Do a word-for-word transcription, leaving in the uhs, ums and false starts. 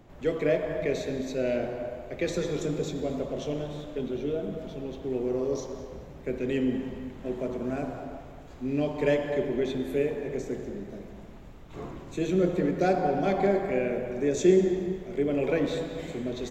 Jo crec que sense aquestes dues-centes cinquanta persones que ens ajuden, que són els col·laboradors que tenim al patronat, no crec que poguessin fer aquesta activitat. Si és una activitat molt maca, que el dia cinc arriben els Reis,